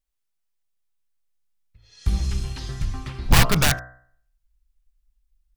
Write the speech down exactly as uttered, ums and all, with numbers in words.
Welcome back.